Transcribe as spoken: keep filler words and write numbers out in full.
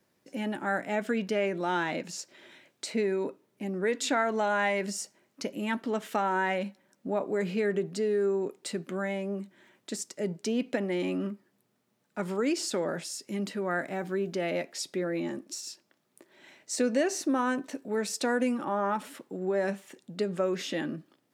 in our everyday lives to enrich our lives, to amplify what we're here to do, to bring just a deepening of resource into our everyday experience. So this month, we're starting off with devotion.